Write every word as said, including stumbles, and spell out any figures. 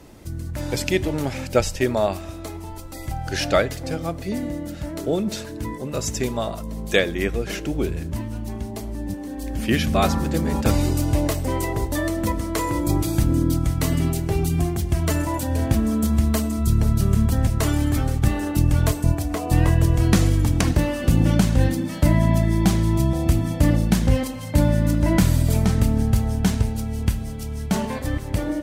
Es geht um das Thema Gestalttherapie und um das Thema der leere Stuhl. Viel Spaß mit dem Interview.